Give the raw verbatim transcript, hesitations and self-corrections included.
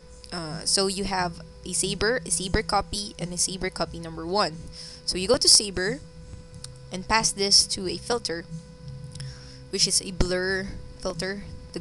Uh, so you have a Saber, a Saber copy, and a Saber copy number one. So you go to Saber and pass this to a filter, which is a blur filter, the